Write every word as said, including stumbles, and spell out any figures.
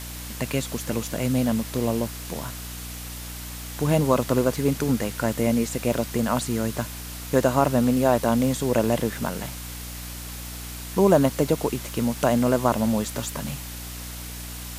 että keskustelusta ei meinannut tulla loppua. Puheenvuorot olivat hyvin tunteikkaita ja niissä kerrottiin asioita, joita harvemmin jaetaan niin suurelle ryhmälle. Luulen, että joku itki, mutta en ole varma muistostani.